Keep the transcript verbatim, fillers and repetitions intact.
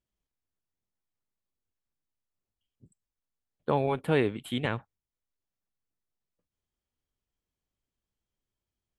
Cậu chơi ở vị trí nào?